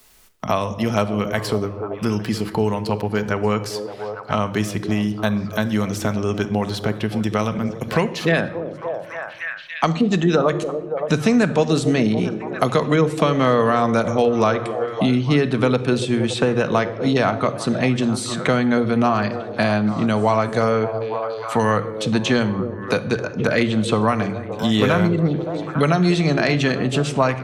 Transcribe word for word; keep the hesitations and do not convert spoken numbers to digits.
I'll, you'll have an extra little piece of code on top of it that works, uh, basically, and, and you understand a little bit more the spec-driven development approach. Yeah. I'm keen to do that. Like, the thing that bothers me, I've got real FOMO around that whole, like, you hear developers who say that, like, yeah, I've got some agents going overnight, and, you know, while I go for to the gym, that the, the agents are running. Yeah. When I'm using, when I'm using an agent, it's just like,